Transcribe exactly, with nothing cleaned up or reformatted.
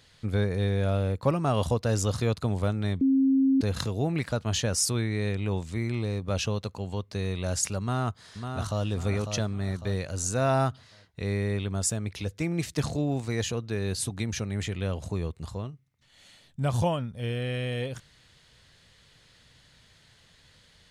וכל המערכות האזרחיות כמובן חירום לקראת מה שעשוי להוביל בשעות הקרובות להסלמה, לאחר הלוויות שם בעזה, למעשה המקלטים נפתחו ויש עוד סוגים שונים של הערכויות, נכון? נכון.